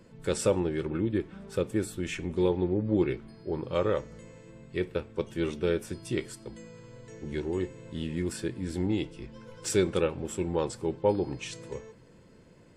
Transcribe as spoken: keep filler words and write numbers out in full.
косам на верблюде, соответствующем головному уборе, он араб. Это подтверждается текстом. Герой явился из Мекки, центра мусульманского паломничества.